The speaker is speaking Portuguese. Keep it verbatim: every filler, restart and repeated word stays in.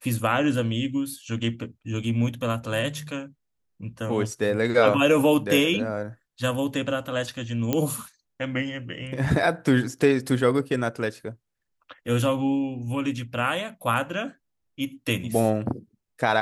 fiz vários amigos, joguei, pe- joguei muito pela Atlética, Pô, então isso daí é legal. agora eu Da da voltei, hora. já voltei para Atlética de novo. É bem, é bem. Ah, tu, te- tu joga o que na Atlética? Eu jogo vôlei de praia, quadra e tênis. Bom,